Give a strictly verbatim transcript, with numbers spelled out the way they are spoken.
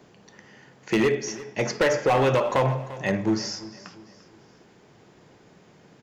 Philips, Xpress Flower dot com and Boost.